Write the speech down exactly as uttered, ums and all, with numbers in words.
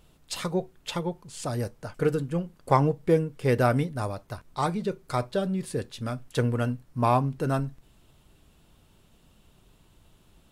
차곡차곡 쌓였다. 그러던 중 광우병 괴담이 나왔다. 악의적 가짜 뉴스였지만 정부는 마음 떠난